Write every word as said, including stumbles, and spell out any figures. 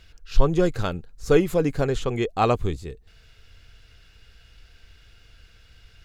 সঞ্জয় খান, সঈফ আলি খানের সঙ্গে আলাপ হয়েছে